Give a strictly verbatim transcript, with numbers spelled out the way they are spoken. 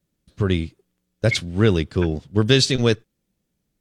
pretty, that's really cool. We're visiting with